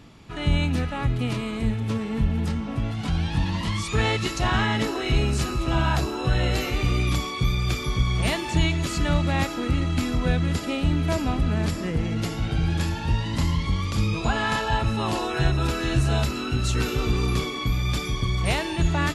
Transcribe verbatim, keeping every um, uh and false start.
Thing that I can't win. Spread your tiny wings and fly away, and take the snow back with you where it came from on that day. What I love forever is untrue.